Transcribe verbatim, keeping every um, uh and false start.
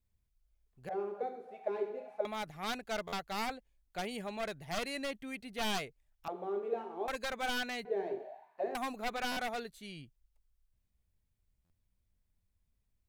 ग्राहकक शिकायतक समाधान करबा काल कहीं हमर धैर्य नहि टूटि जाय आ मामिला आओर गड़बड़ा नहि जाय तेँ हम घबरा रहल छी।